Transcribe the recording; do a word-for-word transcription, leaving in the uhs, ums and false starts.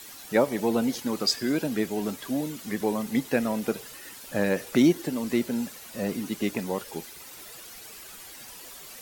Ja, wir wollen nicht nur das hören, wir wollen tun, wir wollen miteinander äh, beten und eben äh, in die Gegenwart Gottes.